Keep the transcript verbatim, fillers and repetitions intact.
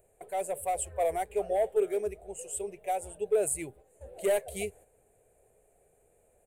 A Casa Fácil Paraná, que é o maior programa de construção de casas do Brasil, que é aqui